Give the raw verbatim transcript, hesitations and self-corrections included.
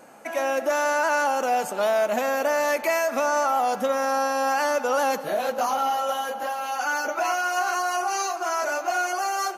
كدار صغر هرك فاطمة بلت